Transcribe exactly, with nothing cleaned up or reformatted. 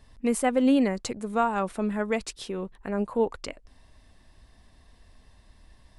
Miss Evelina took the vial from her reticule and uncorked it.